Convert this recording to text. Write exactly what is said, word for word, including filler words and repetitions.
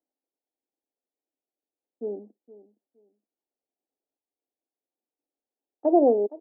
うん。あるのに